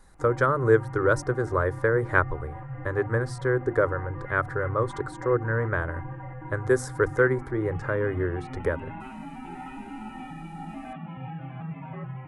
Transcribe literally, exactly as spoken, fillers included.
So John lived the rest of his life very happily, and administered the government after a most extraordinary manner, and this for thirty-three entire years together.